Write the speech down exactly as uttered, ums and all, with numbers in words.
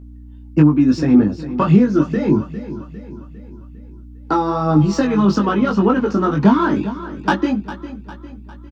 it would be the same as. But here's the thing. Um, he said he loves somebody else, so what if it's another guy? I think